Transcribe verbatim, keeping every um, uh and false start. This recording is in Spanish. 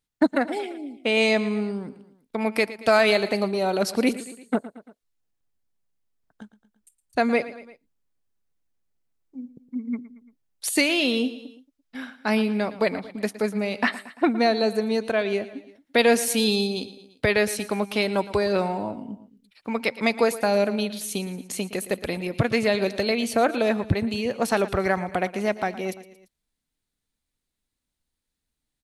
Em, Como que todavía le tengo miedo a la oscuridad. O sea, me- Sí. Ay, no. Bueno, después me, me hablas de mi otra vida. Pero sí, pero sí, como que no puedo, como que me cuesta dormir sin, sin que esté prendido. Por decir algo, el televisor lo dejo prendido, o sea, lo programo para que se apague.